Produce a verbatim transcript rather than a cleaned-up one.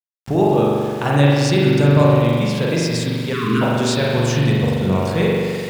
pour euh, analyser le tympan d'une église. Vous savez, c'est celui qui a un arc de cercle au-dessus des portes d'entrée.